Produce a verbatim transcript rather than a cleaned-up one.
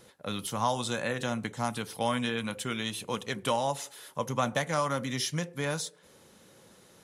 Also zu Hause, Eltern, Bekannte, Freunde natürlich und im Dorf, ob du beim Bäcker oder wie die Schmidt wärst.